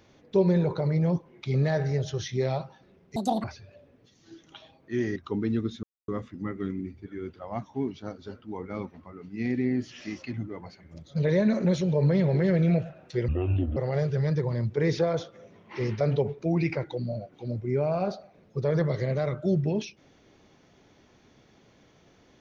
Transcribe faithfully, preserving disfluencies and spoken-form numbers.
tomen los caminos que nadie en sociedad hace. El convenio que se va a firmar con el Ministerio de Trabajo, ya, ya estuvo hablado con Pablo Mieres, ¿qué, qué es lo que va a pasar con eso? En realidad no, no es un convenio, convenio venimos firmando permanentemente con empresas, eh, tanto públicas como, como privadas, justamente para generar cupos.